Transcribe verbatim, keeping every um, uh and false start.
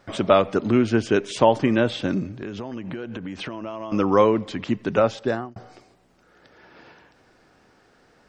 It's about that loses its saltiness and is only good to be thrown out on the road to keep the dust down.